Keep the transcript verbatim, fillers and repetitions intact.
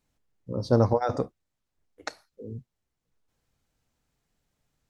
عشان اخواته.